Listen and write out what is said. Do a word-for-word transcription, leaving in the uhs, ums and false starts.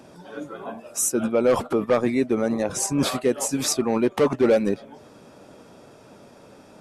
Cette valeur peut varier de manière significative selon l'époque de l'année.